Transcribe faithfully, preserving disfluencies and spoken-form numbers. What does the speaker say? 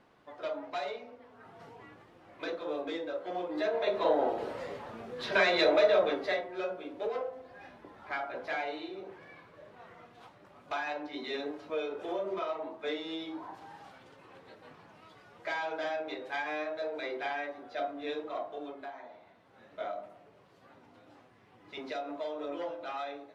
mấy cô ở bên là buồn chắc mấy cô này giờ mấy giờ mình tranh lên bị bút hạt ở cháy bàn chỉ dựng phơi buồn mà vì cao đang miền ta đang bày ta chỉ châm dưỡng có buồn đây và chỉ châm con được luôn đời